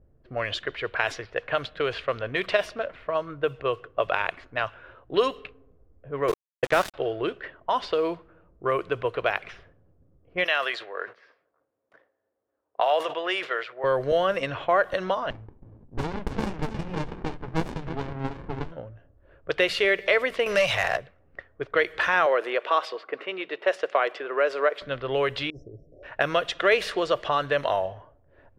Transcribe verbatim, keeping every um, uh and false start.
This morning's scripture passage that comes to us from the New Testament, from the book of Acts. Now, Luke, who wrote the Gospel of Luke, also wrote the book of Acts. Hear now these words. All the believers were one in heart and mind. But they shared everything they had. With great power, the apostles continued to testify to the resurrection of the Lord Jesus, and much grace was upon them all.